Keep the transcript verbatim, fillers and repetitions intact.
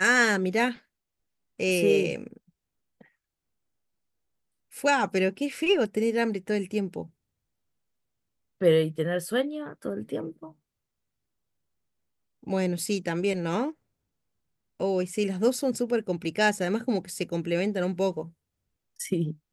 Ah, mirá. Sí, Eh, fue, ah, pero qué feo tener hambre todo el tiempo. pero ¿y tener sueño todo el tiempo? Bueno, sí, también, ¿no? Uy, sí, las dos son súper complicadas, además como que se complementan un poco. Sí.